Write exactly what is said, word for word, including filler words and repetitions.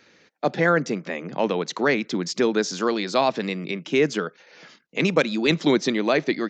a parenting thing, although it's great to instill this as early as often in, in kids or anybody you influence in your life that you're